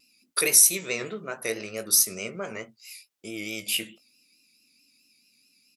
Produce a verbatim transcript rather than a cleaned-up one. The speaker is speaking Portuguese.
Cresci vendo na telinha do cinema, né, e tipo